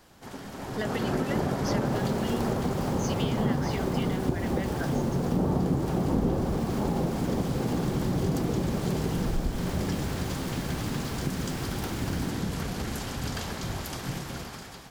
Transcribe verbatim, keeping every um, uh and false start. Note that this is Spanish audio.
La película se rodó en México, si bien la acción tiene lugar en Belfast.